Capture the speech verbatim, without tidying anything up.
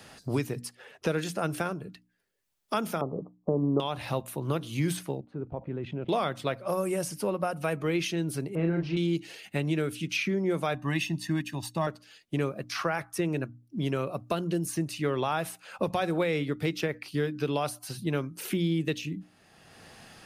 with it that are just unfounded. Unfounded and not helpful, not useful to the population at large. Like, oh yes, it's all about vibrations and energy. And, you know, if you tune your vibration to it, you'll start, you know, attracting and, you know, abundance into your life. Oh, by the way, your paycheck, your, the last, you know, fee that you,